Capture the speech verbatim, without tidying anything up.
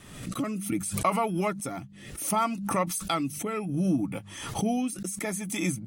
conflicts over water, farm crops, and fuel wood, whose scarcity is